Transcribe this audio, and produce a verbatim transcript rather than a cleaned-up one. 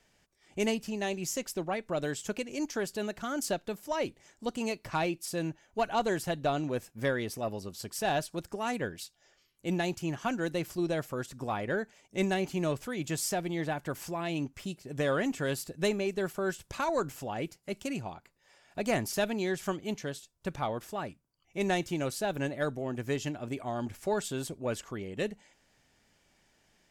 In eighteen ninety-six, the Wright brothers took an interest in the concept of flight, looking at kites and what others had done with various levels of success with gliders. In nineteen hundred, they flew their first glider. In nineteen oh three, just seven years after flying piqued their interest, they made their first powered flight at Kitty Hawk. Again, seven years from interest to powered flight. In nineteen oh seven, an airborne division of the Armed Forces was created.